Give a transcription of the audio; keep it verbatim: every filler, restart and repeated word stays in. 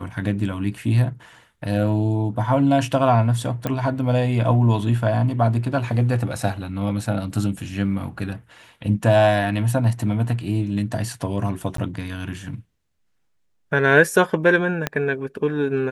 والحاجات دي لو ليك فيها. آه، وبحاول ان انا اشتغل على نفسي اكتر لحد ما الاقي اول وظيفة. يعني بعد كده الحاجات دي هتبقى سهلة، ان هو مثلا انتظم في الجيم او كده. انت يعني مثلا اهتماماتك ايه اللي انت عايز تطورها الفترة الجاية غير الجيم؟ انا لسه واخد بالي منك انك بتقول